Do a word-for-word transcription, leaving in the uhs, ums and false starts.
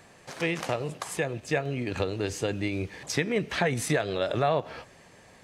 非常像姜育恒的声音，前面太像了，然后